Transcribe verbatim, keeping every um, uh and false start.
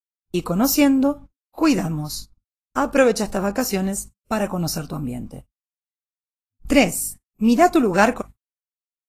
Y conociendo, cuidamos. Aprovecha estas vacaciones para conocer tu ambiente. tres. Mira tu lugar con